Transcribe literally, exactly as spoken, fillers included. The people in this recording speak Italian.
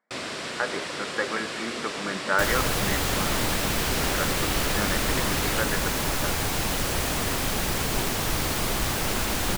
Adesso segue il film documentario Network, trasposizione televisiva della città.